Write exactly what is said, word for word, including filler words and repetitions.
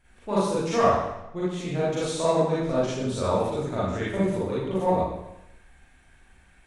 plus the chart, which he had just solemnly pledged himself to the country faithfully to follow.